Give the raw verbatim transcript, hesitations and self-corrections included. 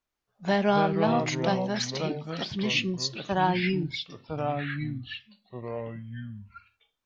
There are there large are diversity of definitions that are used. That are used. That are used.